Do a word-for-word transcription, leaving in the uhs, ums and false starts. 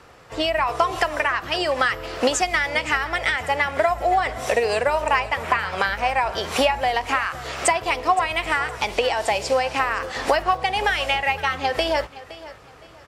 ที่เราต้องกำราบให้อยู่หมัดมิฉะนั้นนะคะมันอาจจะนำโรคอ้วนหรือโรคร้ายต่างๆมาให้เราอีกเพียบเลยละค่ะใจแข็งเข้าไว้นะคะแอนตี้เอาใจช่วยค่ะไว้พบกันได้ใหม่ในรายการ Healthy Healthy